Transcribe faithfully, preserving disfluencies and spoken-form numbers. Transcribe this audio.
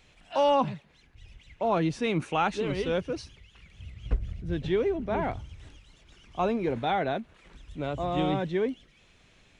Oh, oh, you see him flash on the surface? Is it a Dewey or Barra? I think you got a Barra, Dad. No, it's a uh, Dewey. Dewey.